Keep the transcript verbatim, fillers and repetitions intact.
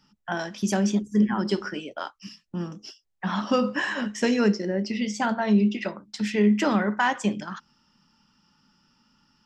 呃提交一些资料就可以了。嗯，然后所以我觉得就是相当于这种就是正儿八经的。